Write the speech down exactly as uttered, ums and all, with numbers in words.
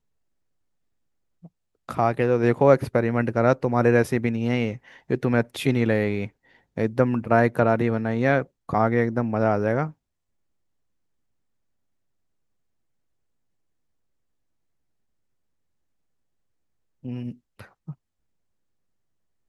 खा के तो देखो, एक्सपेरिमेंट करा, तुम्हारी रेसिपी नहीं है ये ये तुम्हें अच्छी नहीं लगेगी। एकदम ड्राई करारी बनाई है, खा के एकदम मज़ा आ जाएगा। हम्म,